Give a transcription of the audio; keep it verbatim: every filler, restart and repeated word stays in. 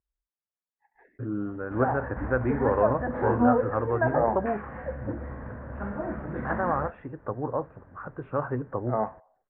ال- الوحدة الخفيفة بيجي وراها ال- الهاربة دي طابور. انا ما اعرفش ايه الطابور اصلا، محدش شرح لي ايه الطابور. اه